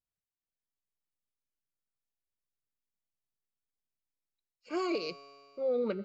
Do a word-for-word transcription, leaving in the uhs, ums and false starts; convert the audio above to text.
ใช่งงเหมือน